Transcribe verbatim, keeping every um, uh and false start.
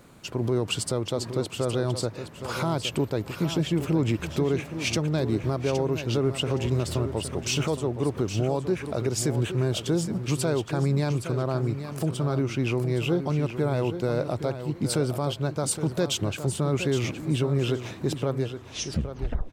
Próbują przez cały czas, to jest przerażające, pchać tutaj tych nieszczęśliwych ludzi, których ściągnęli na Białoruś, żeby przechodzili na stronę polską. Przychodzą grupy młodych, agresywnych mężczyzn, rzucają kamieniami, konarami funkcjonariuszy i żołnierzy. Oni odpierają te ataki i co jest ważne, ta skuteczność funkcjonariuszy i żołnierzy jest prawie...